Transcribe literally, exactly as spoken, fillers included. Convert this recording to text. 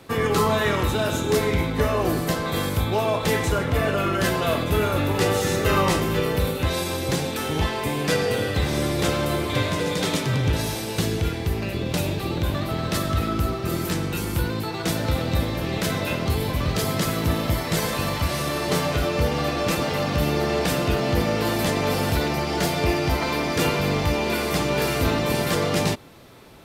Rails as we go, walking together in the purple snow.